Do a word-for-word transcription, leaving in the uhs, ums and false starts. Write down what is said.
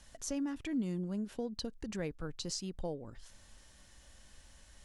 That same afternoon, Wingfold took the Draper to see Polwarth.